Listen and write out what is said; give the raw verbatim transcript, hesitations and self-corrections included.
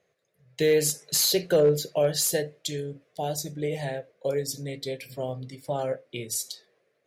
These sickles are said to possibly have originated from the Far East.